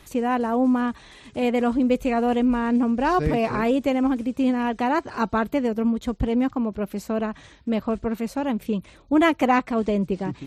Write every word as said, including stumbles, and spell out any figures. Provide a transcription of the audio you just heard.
la UMA eh, de los investigadores más nombrados, sí, pues sí. Ahí tenemos a Cristina Alcaraz, aparte de otros muchos premios como profesora, mejor profesora, en fin, una crack auténtica.